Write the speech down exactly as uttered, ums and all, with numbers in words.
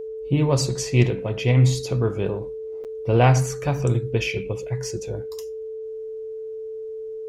He was succeeded by James Turberville, the last Catholic bishop of Exeter.